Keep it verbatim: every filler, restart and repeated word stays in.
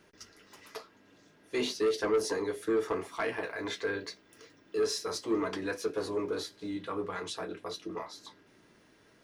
Wichtig, damit sich ein Gefühl von Freiheit einstellt, ist, dass du immer die letzte Person bist, die darüber entscheidet, was du machst.